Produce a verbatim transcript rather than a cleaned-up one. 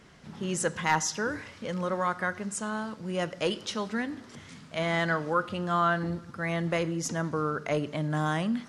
He's a pastor in Little Rock, Arkansas. We have eight children and are working on grandbabies number eight and nine.